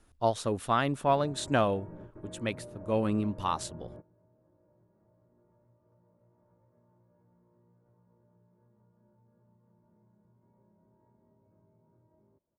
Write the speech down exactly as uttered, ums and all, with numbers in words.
Also fine falling snow, which makes the going impossible.